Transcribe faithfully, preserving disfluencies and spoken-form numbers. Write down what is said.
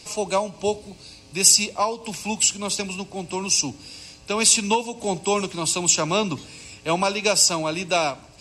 afogar um pouco desse alto fluxo que nós temos no contorno sul. Então esse novo contorno que nós estamos chamando é uma ligação ali da